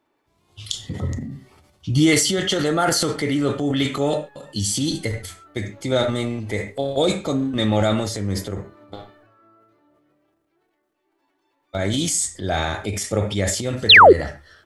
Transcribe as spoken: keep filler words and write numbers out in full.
dieciocho de marzo, querido público, y sí, efectivamente, hoy conmemoramos en nuestro país la expropiación petrolera.